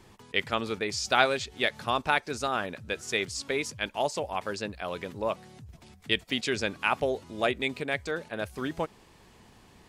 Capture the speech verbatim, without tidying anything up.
It comes with a stylish yet compact design that saves space and also offers an elegant look. It features an Apple Lightning connector and a three point